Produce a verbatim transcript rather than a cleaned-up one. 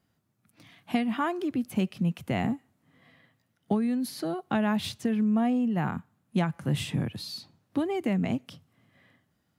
Herhangi bir teknikte oyunsu araştırmayla yaklaşıyoruz. Bu ne demek?